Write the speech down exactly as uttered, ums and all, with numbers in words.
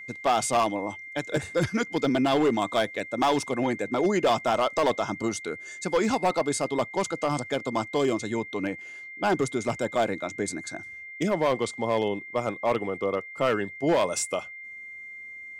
päässä aamulla. Et, et, nyt muuten mennään uimaan kaikkea, että mä uskon uintiin, että me uidaan tää talo tähän pystyyn. Se voi ihan vakavissaan tulla koska tahansa kertomaan, että toi on se juttu, niin mä en pystyisi lähteä Kairin kanssa bisnekseen. Ihan vaan, koska mä haluan vähän argumentoida Kairin puolesta.